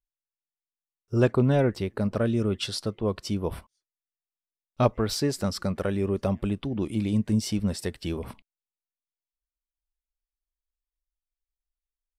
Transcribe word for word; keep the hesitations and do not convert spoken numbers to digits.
Linearity контролирует частоту активов, а Persistence контролирует амплитуду или интенсивность активов.